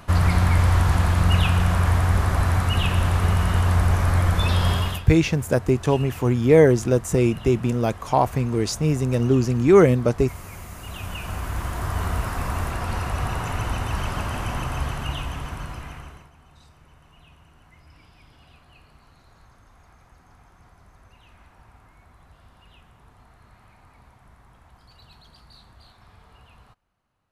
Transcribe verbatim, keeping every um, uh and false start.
Patients that they told me for years, let's say they've been like coughing or sneezing and losing urine, but they